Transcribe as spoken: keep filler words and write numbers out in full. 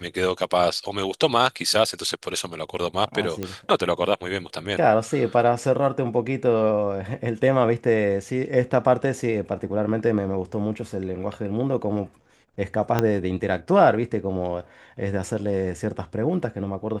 me quedó capaz, o me gustó más quizás, entonces por eso me lo acuerdo más, pero Así. no, te lo acordás muy bien vos también. Claro, sí, para cerrarte un poquito el tema, viste, sí, esta parte sí, particularmente me, me gustó mucho es el lenguaje del mundo, cómo es capaz de, de interactuar, viste, como es de hacerle ciertas preguntas, que no me acuerdo